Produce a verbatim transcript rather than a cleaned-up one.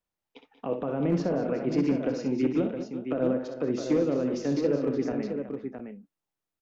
El pagament serà requisit imprescindible per a l'expedició de la llicència d'aprofitament.